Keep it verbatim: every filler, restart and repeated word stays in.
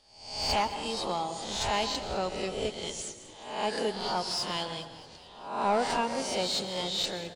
Tapped these walls and tried to probe their thickness. I couldn't help smiling. Our conversation then turned